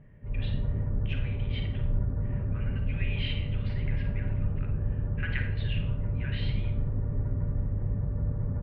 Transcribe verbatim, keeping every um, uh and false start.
就是注意力写作。好，那注意力写作是一个什么样的方法？它讲的是说你要吸引